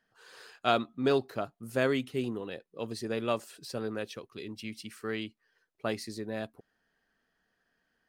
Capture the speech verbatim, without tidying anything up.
Um, Milka, very keen on it. Obviously, they love selling their chocolate in duty-free places in airports.